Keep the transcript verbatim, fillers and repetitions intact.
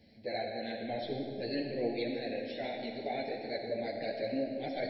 ደራርበና አድማሱ በዘንድሮው የምህር እርሻ የግብአት እጥረት በማጋጠሙ ማሳ